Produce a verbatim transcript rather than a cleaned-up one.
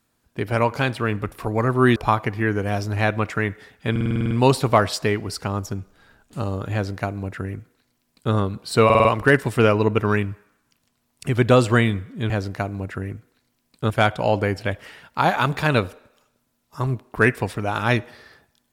They've had all kinds of rain, but for whatever reason, pocket here that hasn't had much rain, and most of our state, Wisconsin, uh, hasn't gotten much rain. Um, so I'm grateful for that little bit of rain. If it does rain, it hasn't gotten much rain. In fact, all day today, I, I'm kind of, I'm grateful for that. I,